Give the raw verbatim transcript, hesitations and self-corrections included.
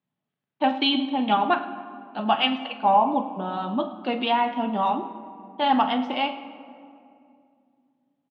Theo team, theo nhóm ạ. Là bọn em sẽ có một ờ, mức kây pi ai theo nhóm. Thế là bọn em sẽ